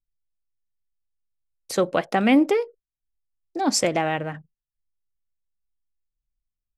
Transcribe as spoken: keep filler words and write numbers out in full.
Supuestamente, no sé la verdad.